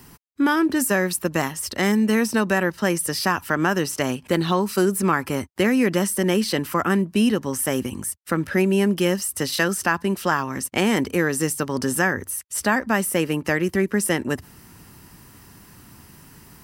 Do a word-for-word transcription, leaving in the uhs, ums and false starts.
Mom deserves the best, and there's no better place to shop for Mother's Day than Whole Foods Market. They're your destination for unbeatable savings, from premium gifts to show-stopping flowers and irresistible desserts. Start by saving thirty-three percent with